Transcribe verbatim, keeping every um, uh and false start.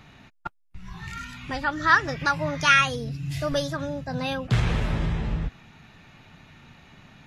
Mày không hớt được bao con trai. Tôi Bi không tình yêu.